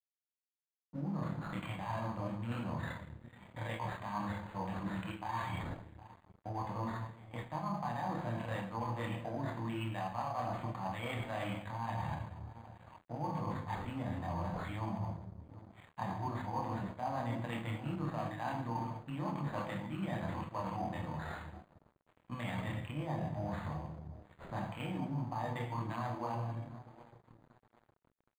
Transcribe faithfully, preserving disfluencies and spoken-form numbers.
Unos se quedaron dormidos, recostados sobre sus equipajes. Otros estaban parados alrededor del pozo y lavaban su cabeza y cara. Otros hacían la oración. Algunos otros estaban entretenidos hablando y otros atendían a los cuadrúpedos. Me acerqué al pozo, saqué un balde con agua